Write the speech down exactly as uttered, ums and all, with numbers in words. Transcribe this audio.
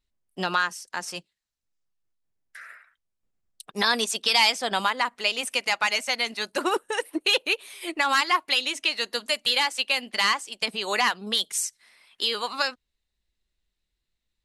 nomás, así. No, ni siquiera eso, nomás las playlists que te aparecen en YouTube. Sí, nomás las playlists que YouTube te tira, así que entras y te figura mix. Y vos-